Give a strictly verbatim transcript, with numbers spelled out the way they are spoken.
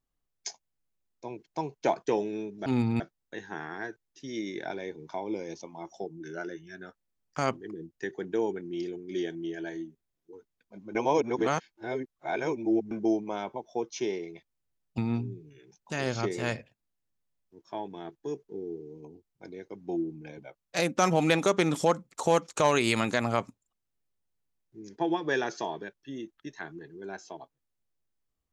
ต้องต้องเจาะจงแบบไปหาที่อะไรของเขาเลยสมาคมหรืออะไรเงี้ยเนาะไม่เหมือนเทควันโดมันมีโรงเรียนมีอะไรมันมันน้องๆนึกไปแล้วบูมบูมมาเพราะโค้ชเชงไงใช่ครับใช่เข้ามาปุ๊บโอ้อันนี้ก็บูมเลยแบบไอตอนผมเรียนก็เป็นโค้ชโค้ชเกาหลีเหมือนกันครับเพราะว่าเวลาสอบแบบพี่พี่ถามหน่อยเวลาสอบ